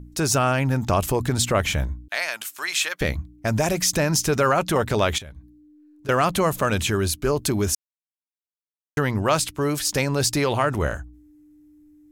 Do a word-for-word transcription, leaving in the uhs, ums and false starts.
design, and thoughtful construction, and free shipping, and that extends to their outdoor collection. Their outdoor furniture is built to withstand rust-proof stainless steel hardware,